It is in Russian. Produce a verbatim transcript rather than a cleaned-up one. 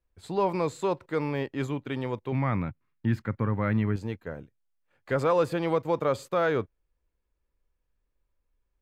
словно сотканные из утреннего тумана, из которого они возникали. Казалось, они вот-вот растают,